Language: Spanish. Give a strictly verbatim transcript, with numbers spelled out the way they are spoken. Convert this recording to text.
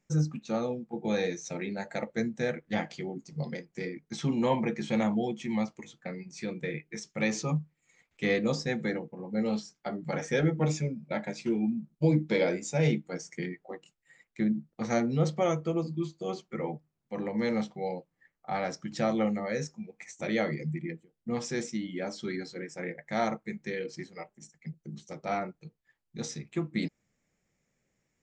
¿Has escuchado un poco de Sabrina Carpenter? Ya que últimamente es un nombre que suena mucho y más por su canción de Espresso, que no sé, pero por lo menos a mi parecer me parece una canción muy pegadiza y pues que, cualqui- que, o sea, no es para todos los gustos, pero por lo menos como al escucharla una vez, como que estaría bien, diría yo. No sé si has oído sobre Sabrina Carpenter o si es un artista que no te gusta tanto. No sé, ¿qué opinas?